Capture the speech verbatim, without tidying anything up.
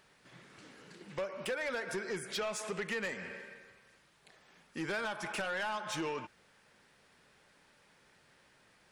But getting elected is just the beginning. You then have to carry out your